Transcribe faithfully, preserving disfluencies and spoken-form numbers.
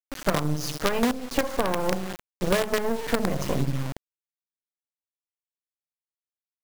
from spring to fall, weather permitting.